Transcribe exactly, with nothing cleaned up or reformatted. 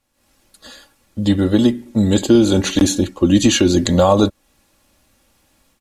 Die bewilligten Mittel sind schließlich politische Signale.